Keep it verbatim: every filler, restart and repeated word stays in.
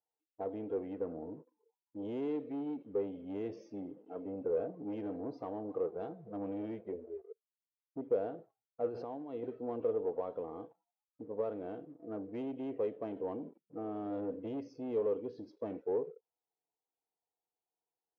அப்படின்ற வீதமும் AB by AC அப்படின்ற வீதமும் சமம்ன்றத நம்ம நிரூபிக்க வேண்டியது. இப்போ அது சமமாக இருக்குமான்றதை இப்போ பார்க்கலாம். இப்போ பாருங்க, பிடி ஃபைவ் பாயிண்ட் ஒன், டிசி எவ்வளோ இருக்குது, சிக்ஸ் பாயிண்ட் ஃபோர்,